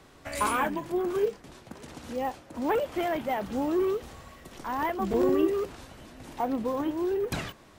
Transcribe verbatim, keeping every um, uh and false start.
I'm a bully? Yeah. Why do you say it like that? Bully? I'm a bully? bully? I'm a bully? bully?